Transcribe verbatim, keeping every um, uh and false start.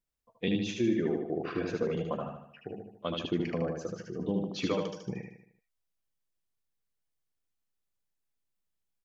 練習量を増やせばいいのかなってこう安直に考えてたんですけど、どんどん違うんですね。